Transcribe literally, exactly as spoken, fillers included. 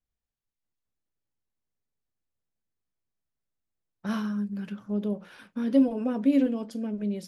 ああ、なるほど。まあ、でも、まあ、ビールのおつまみに